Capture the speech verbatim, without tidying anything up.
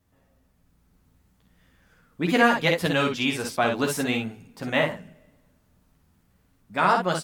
We cannot get to know Jesus by listening to men. God must